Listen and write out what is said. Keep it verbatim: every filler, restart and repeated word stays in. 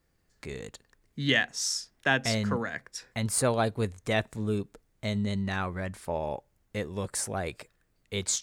good. Yes, that's and, correct. And so, like, with Deathloop and then now Redfall, it looks like it's